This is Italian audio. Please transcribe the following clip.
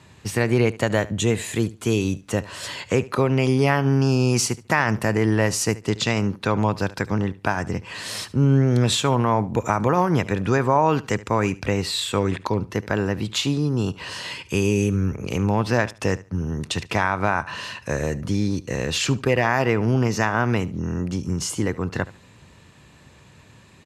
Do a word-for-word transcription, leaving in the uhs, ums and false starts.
Sarà diretta da Jeffrey Tate. Ecco, negli anni settanta del Settecento, Mozart con il padre, mm, sono a Bologna per due volte, poi presso il conte Pallavicini, e, e Mozart mm, cercava eh, di eh, superare un esame di, in stile contrappunto